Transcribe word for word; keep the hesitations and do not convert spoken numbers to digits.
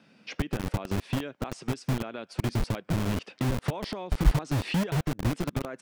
später in Phase vier. Das wissen wir leider zu diesem Zeitpunkt nicht. In der Vorschau für Phase vier hatte Blizzard bereits